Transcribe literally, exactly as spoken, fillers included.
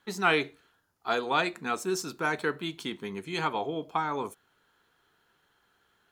The reason I, I like, now this is backyard beekeeping. If you have a whole pile of